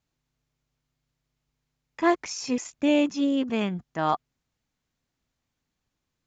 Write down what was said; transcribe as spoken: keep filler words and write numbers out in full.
各種ステージイベント